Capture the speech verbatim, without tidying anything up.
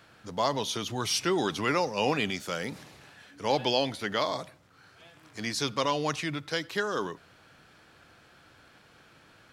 The Bible says we're stewards. We don't own anything. It all belongs to God. And he says, but I want you to take care of it.